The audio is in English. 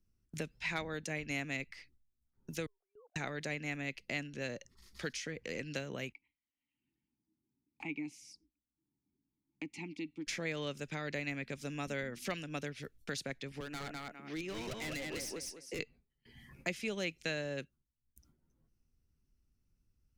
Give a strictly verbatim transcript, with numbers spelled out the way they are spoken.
the power dynamic, the power dynamic, and the portray in the like, I guess, attempted portrayal of the power dynamic of the mother from the mother perspective were not not, not real, real, and, and it was. It, I feel like the